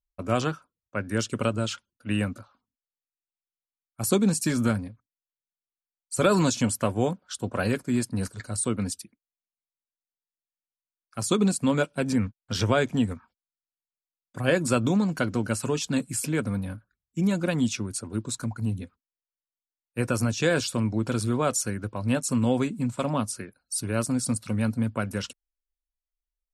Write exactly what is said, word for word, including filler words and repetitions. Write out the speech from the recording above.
продажах, поддержке продаж, клиентах. Особенности издания. Сразу начнем с того, что у проекта есть несколько особенностей. Особенность номер один – живая книга. Проект задуман как долгосрочное исследование и не ограничивается выпуском книги. Это означает, что он будет развиваться и дополняться новой информацией, связанной с инструментами поддержки.